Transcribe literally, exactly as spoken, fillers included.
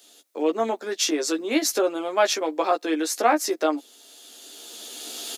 в одному ключі. З однієї сторони ми бачимо багато ілюстрацій, там